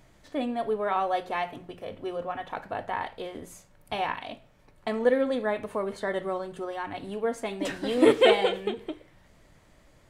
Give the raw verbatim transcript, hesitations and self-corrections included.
thing that we were all like, yeah, I think we could, we would want to talk about that is A I. And literally right before we started rolling, Juliana, you were saying that you've been